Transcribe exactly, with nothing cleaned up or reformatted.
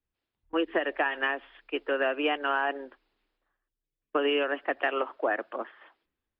muy cercanas que todavía no han podido rescatar los cuerpos.